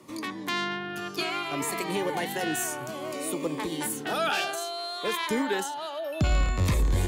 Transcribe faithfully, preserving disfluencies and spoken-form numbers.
I'm sitting here with my friends, Soup and Peas. Alright, let's do this.